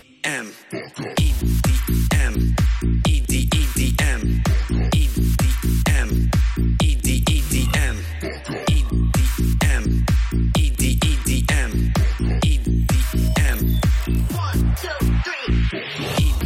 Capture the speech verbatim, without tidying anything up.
M, E D M, E D E D M, E D M, E D E D M, E D M, E D E D M, E D M. One, two, three.